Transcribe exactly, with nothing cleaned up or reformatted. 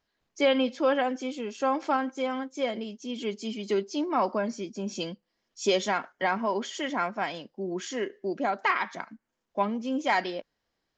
建立磋商机制，双方将建立机制继续就经贸关系进行协商。然后市场反应，股市股票大涨，黄金下跌。